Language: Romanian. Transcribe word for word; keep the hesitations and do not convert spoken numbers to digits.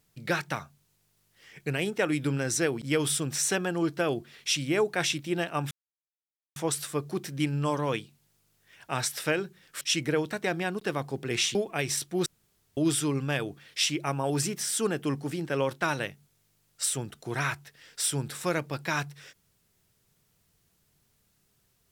Gata! Înaintea lui Dumnezeu, eu sunt semenul tău și eu, ca și tine, am fost făcut din noroi. Astfel, și greutatea mea nu te va copleși. Tu ai spus auzul meu și am auzit sunetul cuvintelor tale. Sunt curat, sunt fără păcat,